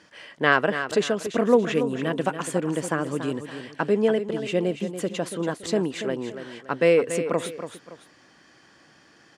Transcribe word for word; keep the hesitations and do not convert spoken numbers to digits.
Návrh přišel s prodloužením na sedmdesát dva hodin, aby měly prý ženy více času na přemýšlení, aby si prostě